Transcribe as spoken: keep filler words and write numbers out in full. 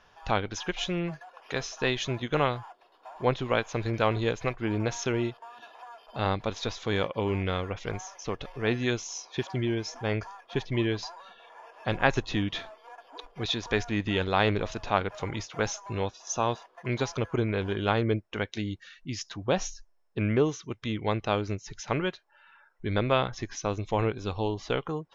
target description, gas station. You're gonna want to write something down here. It's not really necessary, uh, but it's just for your own uh, reference. So radius fifty meters, length fifty meters, and attitude, which is basically the alignment of the target from east to west, north to south. I'm just gonna put in the alignment directly east to west. In mils would be one thousand six hundred. Remember, six thousand four hundred is a whole circle.